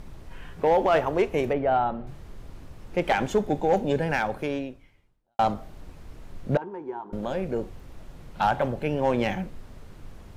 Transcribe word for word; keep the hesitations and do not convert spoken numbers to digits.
Cô Út ơi, không biết thì bây giờ cái cảm xúc của cô Út như thế nào khi uh, đến bây giờ mình mới được ở trong một cái ngôi nhà